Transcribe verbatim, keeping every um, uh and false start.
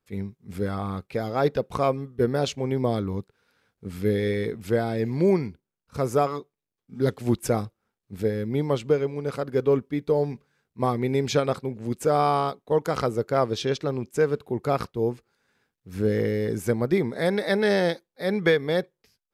והקערה התהפכה ב-מאה ושמונים מעלות, והאמון חזר לקבוצה, וממשבר אמון אחד גדול פתאום מאמינים שאנחנו קבוצה כל כך חזקה, ושיש לנו צוות כל כך טוב, וזה מדהים. אין, אין, אין באמת